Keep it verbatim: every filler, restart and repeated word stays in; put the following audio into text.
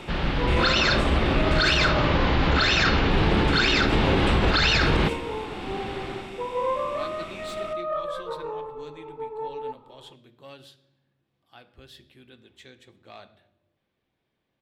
Persecuted the church of God.